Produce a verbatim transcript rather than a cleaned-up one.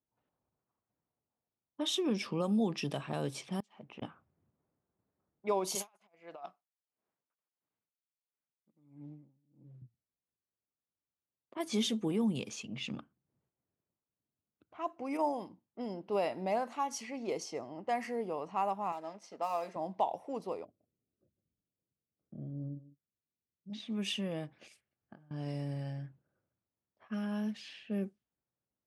它是不是除了木质的，还有其他材质啊？有其他材质的。嗯，它其实不用也行是吗？它不用，嗯，对，没了它其实也行，但是有它的话能起到一种保护作用。嗯，是不是？呃，它是